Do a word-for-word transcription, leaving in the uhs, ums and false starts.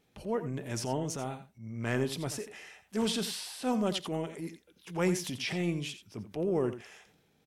important as long as I managed my city. There was just so much going, ways to change the board.